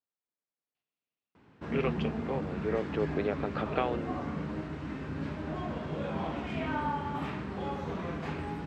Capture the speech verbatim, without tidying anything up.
유럽 쪽으로? 어, 유럽 쪽, 그 약간 가까운